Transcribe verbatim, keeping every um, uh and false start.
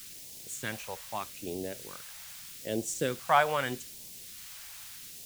essential clock gene network. And so C R Y one and